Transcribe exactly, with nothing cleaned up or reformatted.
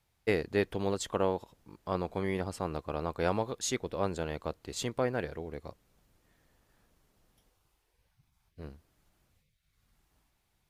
で、で友達からあの小耳に挟んだから、なんかやましいことあんじゃないかって心配になるやろ俺が。うん。